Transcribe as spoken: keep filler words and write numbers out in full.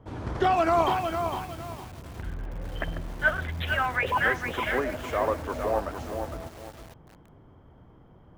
Going on! Going on! Mission complete. Solid performance.